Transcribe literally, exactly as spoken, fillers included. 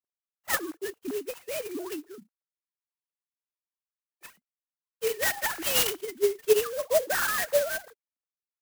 Exatamente, vocês queriam me roubar.